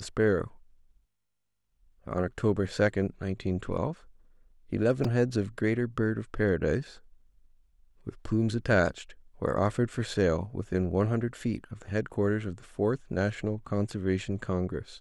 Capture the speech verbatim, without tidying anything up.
Sparrow. On October second, nineteen twelve, eleven heads of greater bird of paradise, with plumes attached, were offered for sale within one hundred feet of the headquarters of the fourth National Conservation Congress.